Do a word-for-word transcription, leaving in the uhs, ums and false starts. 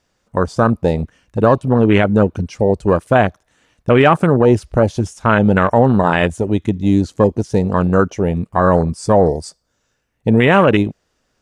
or something that ultimately we have no control to affect, that we often waste precious time in our own lives that we could use focusing on nurturing our own souls. In reality,